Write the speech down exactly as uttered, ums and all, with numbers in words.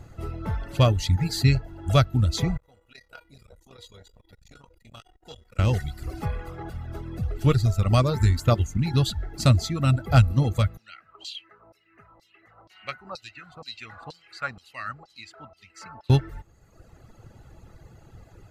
Fauci dice vacunación completa y refuerzo de protección óptima contra Omicron. Fuerzas Armadas de Estados Unidos sancionan a no vacunarnos. Vacunas de Johnson y Johnson, Sinopharm y Sputnik cinco